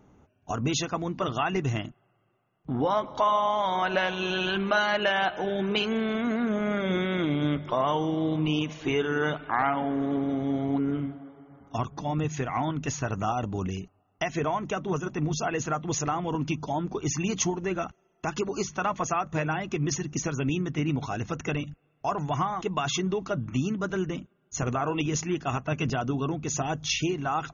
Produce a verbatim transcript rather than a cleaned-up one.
और बेशक हम उन पर गालिब हैं। वक़ाल अल-मलअु मिन क़ौमि फ़िरऔन, और कौम फ़िरऔन के सरदार बोले, ए फ़िरऔन, क्या तू हजरत मूसा अलैहिस्सलाम और उनकी कौम को इसलिए छोड़ देगा ताकि वो इस तरह फसाद फैलाएं कि मिस्र की सरजमीन में तेरी मुखालिफत करें और वहां के बाशिंदों का दीन बदल दें। सरदारों ने ये इसलिए कहा था कि जादूगरों के साथ छह लाख